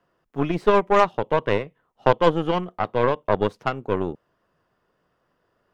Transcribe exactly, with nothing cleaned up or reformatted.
পুলিচৰ পৰা সততে শতযোজন আঁতৰত অৱস্থান কৰোঁ।